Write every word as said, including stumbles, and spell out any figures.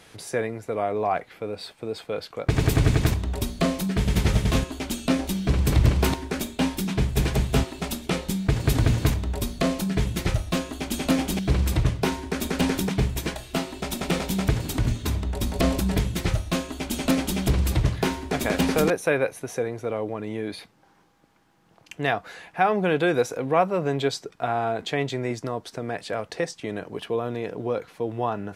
settings that I like for this for this first clip. So let's say that's the settings that I want to use. Now, how I'm going to do this, rather than just uh, changing these knobs to match our test unit, which will only work for one